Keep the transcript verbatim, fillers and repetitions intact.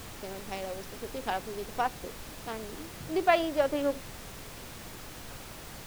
payment ভাইয়ের অবস্থা সত্যি খারাপ হয়ে যেতে পারতো, কারণ যদি পাই যতই হোক